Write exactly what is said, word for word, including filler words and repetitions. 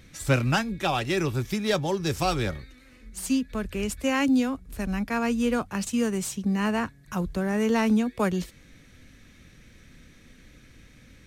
Fernán Caballero, Cecilia Molde Faber. Sí, porque este año Fernán Caballero ha sido designada autora del año por el